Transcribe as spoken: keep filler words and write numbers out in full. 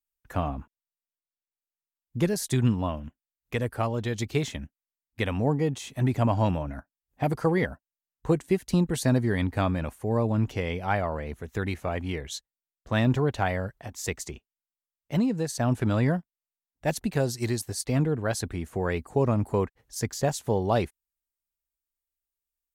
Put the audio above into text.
com. Get a student loan, get a college education, get a mortgage, and become a homeowner. Have a career. Put fifteen percent of your income in a four oh one k I R A for thirty-five years. Plan to retire at sixty. Any of this sound familiar? That's because it is the standard recipe for a quote-unquote successful life.